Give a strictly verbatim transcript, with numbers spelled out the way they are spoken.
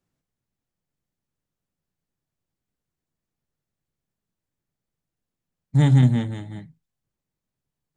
हम्म हम्म हम्म हम्म हम्म।